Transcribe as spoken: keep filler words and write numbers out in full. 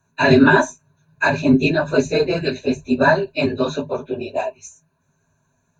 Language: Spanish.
Además, Argentina fue sede del festival en dos oportunidades.